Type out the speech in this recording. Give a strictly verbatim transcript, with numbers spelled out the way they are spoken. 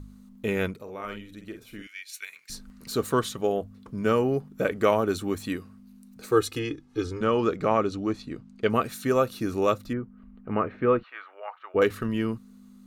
and allow you to get through these things. So first of all, know that God is with you. The first key is know that God is with you. It might feel like He's left you. It might feel like He's walked away from you.